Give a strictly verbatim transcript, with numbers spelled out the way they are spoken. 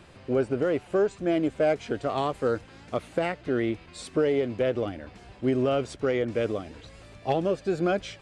was the very first manufacturer to offer a factory spray and bed liner. We love spray and bed liners. Almost as much